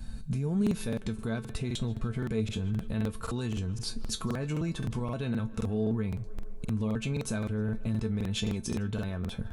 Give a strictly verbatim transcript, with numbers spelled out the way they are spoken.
The only effect of gravitational perturbation and of collisions is gradually to broaden out the whole ring, enlarging its outer and diminishing its inner diameter.